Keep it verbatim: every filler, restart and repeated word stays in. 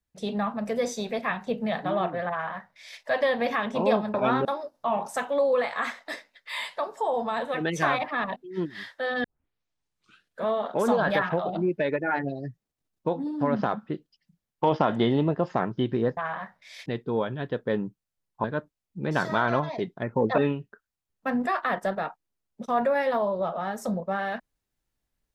ทิศเนาะมันก็จะชี้ไปทางทิศเหนือตลอดเวลาก็เดินไปทางทิโอ้ศเดียวมันแต่ว่าต้องออกสักรูแหละอะต้องโผล่มาสักชาใช่ไหมครับยหาดอืมก็โอ้สองนี่อาจจะพกอย่างเนาะอันนี้ไปก็ได้นะพกอืโทรศัพท์มพี่โทรศัพท์เดี๋ยวนี้มันก็ฝัง จี พี เอส จ้ะในตัวน่าจะเป็นของก็ไม่หนักใช่มากเนาะติด iPhone แต่ซึ่งมันก็อาจจะแบบพอด้วยเราแบบว่าสมมุติว่า